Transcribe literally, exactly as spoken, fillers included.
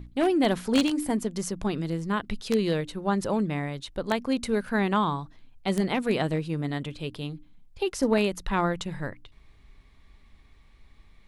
Knowing that a fleeting sense of disappointment is not peculiar to one's own marriage, but likely to occur in all, as in every other human undertaking, takes away its power to hurt.